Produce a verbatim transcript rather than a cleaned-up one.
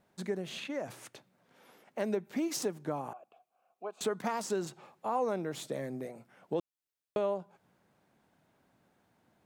is going to shift. And the peace of God, which surpasses all understanding, will